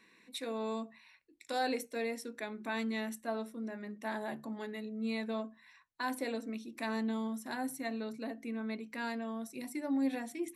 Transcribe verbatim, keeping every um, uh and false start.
hecho, toda la historia de su campaña ha estado fundamentada como en el miedo hacia los mexicanos, hacia los latinoamericanos, y ha sido muy racista.